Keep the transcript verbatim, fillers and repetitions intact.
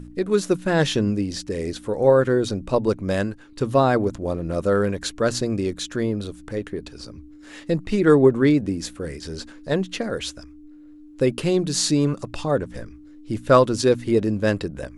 It was the fashion these days for orators and public men to vie with one another in expressing the extremes of patriotism, and Peter would read these phrases and cherish them. They came to seem a part of him. He felt as if he had invented them,